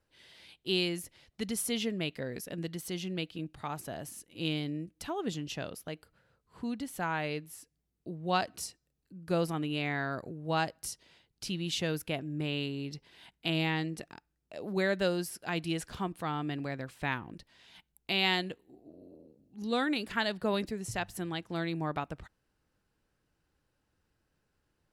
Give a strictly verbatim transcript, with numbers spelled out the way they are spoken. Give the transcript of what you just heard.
is the decision makers and the decision-making process in television shows. Like, who decides what goes on the air, what T V shows get made, and where those ideas come from and where they're found. And learning, kind of going through the steps and like learning more about the